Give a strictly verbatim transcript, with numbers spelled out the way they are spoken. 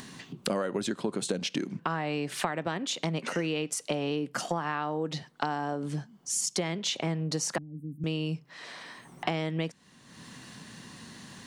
All right. What does your cloak of stench do? I fart a bunch, and it creates a cloud of stench and disguises me and makes